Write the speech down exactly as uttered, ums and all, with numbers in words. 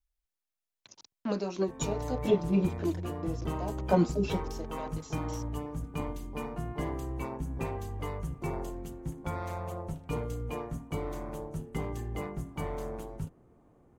Мы должны четко предвидеть конкретный результат к концу шестьдесят пятой сессии.